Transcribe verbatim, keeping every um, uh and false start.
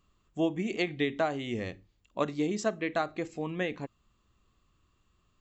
वो भी एक डेटा ही है और यही सब डेटा आपके फ़ोन में इकट्ठा